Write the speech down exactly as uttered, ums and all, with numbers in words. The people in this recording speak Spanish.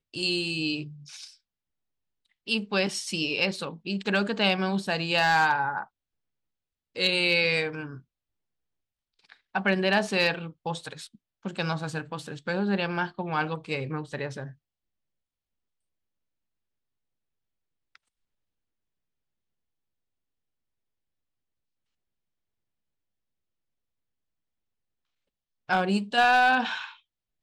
Y, y pues sí, eso. Y creo que también me gustaría eh, aprender a hacer postres, porque no sé hacer postres, pero eso sería más como algo que me gustaría hacer. Ahorita.